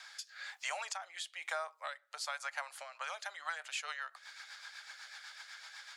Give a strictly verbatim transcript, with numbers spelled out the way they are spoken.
The only time you speak up, like, besides like having fun, but the only time you really have to show your